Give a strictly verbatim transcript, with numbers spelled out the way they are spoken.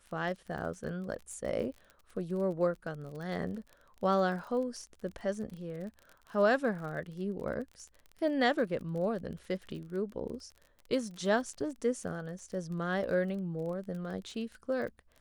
five thousand, let's say, for your work on the land, while our host, the peasant here, however hard he works, can never get more than fifty rubles, is just as dishonest as my earning more than my chief clerk,